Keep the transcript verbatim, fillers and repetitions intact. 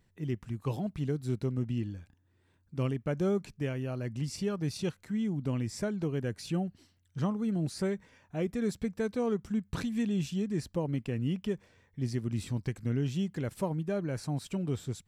et les plus grands pilotes automobiles. Dans les paddocks, derrière la glissière des circuits ou dans les salles de rédaction, Jean-Louis Moncey a été le spectateur le plus privilégié des sports mécaniques. Les évolutions technologiques, la formidable ascension de ce sport